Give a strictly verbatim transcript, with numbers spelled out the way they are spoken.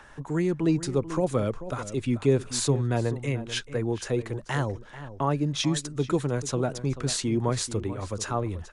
Agreeably to the proverb that if you give some men an inch, they will take an ell, I induced the governor to let me pursue my study of Italian.